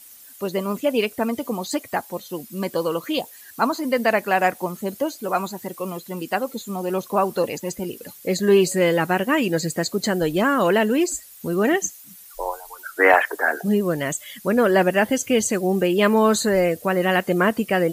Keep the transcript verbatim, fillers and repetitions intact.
pues denuncia directamente como secta por su metodología. Vamos a intentar aclarar conceptos, lo vamos a hacer con nuestro invitado, que es uno de los coautores de este libro. Es Luis Lavarga y nos está escuchando ya. Hola, Luis, muy buenas. Hola, buenos días, ¿qué tal? Muy buenas. Bueno, la verdad es que según veíamos eh, cuál era la temática del